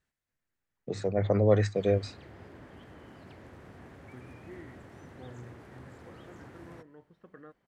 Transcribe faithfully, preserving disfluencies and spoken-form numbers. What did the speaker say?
pues están dejando varias tareas. Pues es que con, en la escuela la neta no, no ajusta para nada.